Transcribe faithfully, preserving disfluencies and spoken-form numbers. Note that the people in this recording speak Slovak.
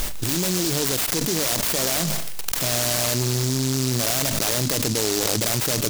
Vymenili ho za Scottyho Upsala, um, Ryana Callanta, to bol obranca, tak